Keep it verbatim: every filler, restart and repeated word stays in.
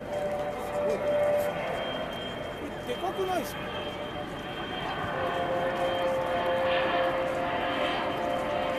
でかくないですか？